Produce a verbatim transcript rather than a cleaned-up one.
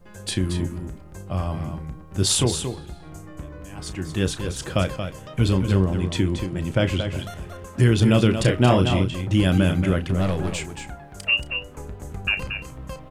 to um, the source, master disc that's cut. There's a, there were only two manufacturers of that. There's another technology, D M M, direct to metal, which